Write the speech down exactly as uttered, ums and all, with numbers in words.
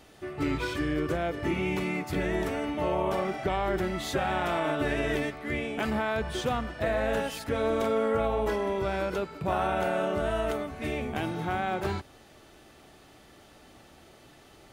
He should have eaten more garden salad green and had some escarole and a pile of beans and had an